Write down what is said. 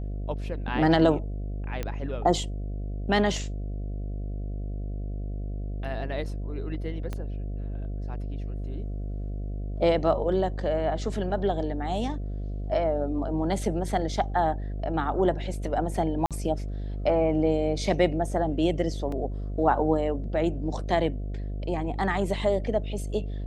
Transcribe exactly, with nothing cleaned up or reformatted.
اوبشن ما انا لو هيبقى حلو قوي. أش... ما انا ش... آه انا اسف، قولي قولي تاني بس عشان آه، ما ساعدتكيش. قلت ايه؟ آه بقول لك آه اشوف المبلغ اللي معايا آه م- مناسب مثلا لشقه معقوله، بحيث تبقى مثلا لمصيف، آه لشباب مثلا بيدرس و- و- وبعيد مغترب. يعني انا عايزه حاجه كده بحيث ايه